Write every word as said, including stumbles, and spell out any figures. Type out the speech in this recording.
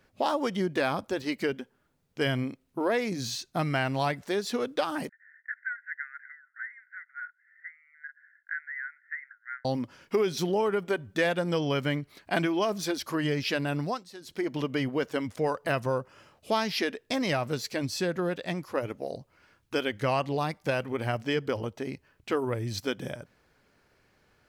why would you doubt that he could then raise a man like this who had died? Who is Lord of the dead and the living, and who loves his creation and wants his people to be with him forever, why should any of us consider it incredible that a God like that would have the ability to raise the dead?